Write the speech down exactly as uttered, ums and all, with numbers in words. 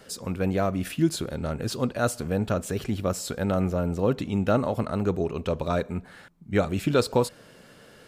Und wenn ja, wie viel zu ändern ist. Und erst wenn tatsächlich was zu ändern sein sollte, ihnen dann auch ein Angebot unterbreiten. Ja, wie viel das kostet,